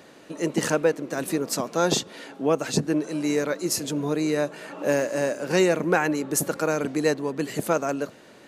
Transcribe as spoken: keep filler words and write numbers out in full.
الانتخابات متاع ألفين وتسعطاش واضح جدا اللي رئيس الجمهورية غير معني باستقرار البلاد وبالحفاظ على